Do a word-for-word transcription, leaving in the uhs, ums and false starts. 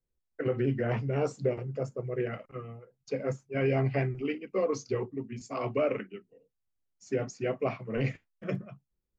lebih ganas, dan customer yang uh, C S-nya yang handling itu harus jauh lebih sabar gitu. Siap-siaplah mereka.